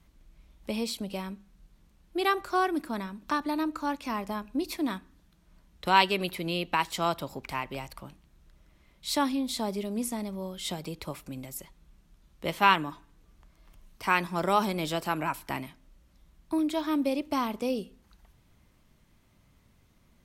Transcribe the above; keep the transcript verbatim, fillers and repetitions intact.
بهش میگم میرم کار میکنم، قبلا هم کار کردم، میتونم. تو اگه میتونی بچه ها تو خوب تربیت کن. شاهین شادی رو میزنه و شادی توف میندازه. بفرما. تنها راه نجاتم رفتنه. اونجا هم بری برده ای.